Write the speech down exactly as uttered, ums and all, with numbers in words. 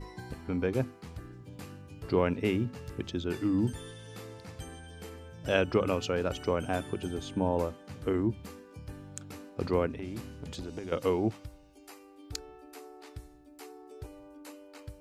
make them bigger. Draw an E, which is a U. Uh, draw, no, sorry, that's draw an F, which is a smaller U. I'll draw an E, which is a bigger O.